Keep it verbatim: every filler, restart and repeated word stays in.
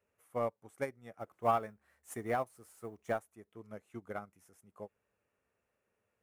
в последния актуален сериал с участието на Хю Грант и с Никол